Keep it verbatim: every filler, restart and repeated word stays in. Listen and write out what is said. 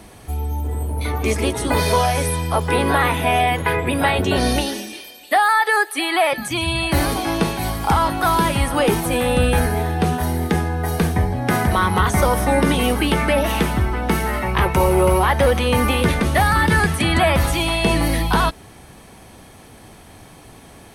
These little voice up in my head, reminding me, don't do till eighteen, Ọkọ is waiting. Mama sọ fún mi wípé, àbọ̀rọ̀ adòdìndín, don't do till eighteen.